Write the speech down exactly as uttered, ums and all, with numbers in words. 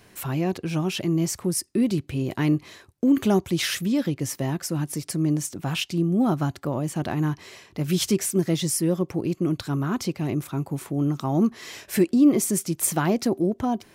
feiert Georges Enescus Ödipe, ein unglaublich schwieriges Werk, so hat sich zumindest Vashti Muawat geäußert, einer der wichtigsten Regisseure, Poeten und Dramatiker im frankophonen Raum. Für ihn ist es die zweite Oper,